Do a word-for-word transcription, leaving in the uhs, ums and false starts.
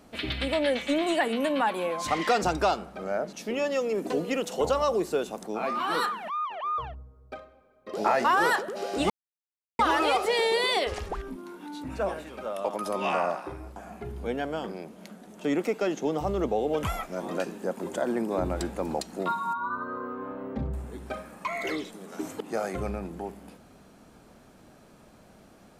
이거는 일리가 있는 말이에요. 잠깐 잠깐. 왜? 준현이 형님이 고기를 저장하고 있어요 자꾸. 아 이거. 아 이거. 아, 이거 아니지. 진짜 맛있다. 어 감사합니다. 와. 왜냐면 음. 저 이렇게까지 좋은 한우를 먹어본. 난, 난 약간 잘린 거 하나 일단 먹고. 야 이거는 뭐.